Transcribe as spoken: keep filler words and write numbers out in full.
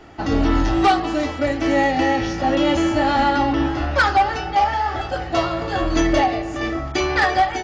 Vamos em frente a esta ligação. Agora não, tô faltando pressa. Agora